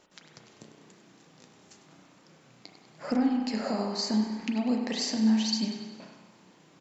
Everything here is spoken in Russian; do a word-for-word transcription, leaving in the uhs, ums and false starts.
хроники хаоса новый персонаж зи